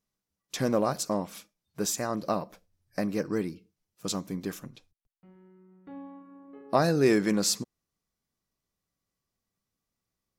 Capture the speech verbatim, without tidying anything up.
Turn the lights off, the sound up, and get ready for something different. I live in a small